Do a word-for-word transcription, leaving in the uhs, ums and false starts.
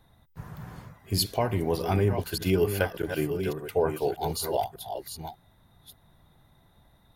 His party was unable to deal effectively with the rhetorical onslaught.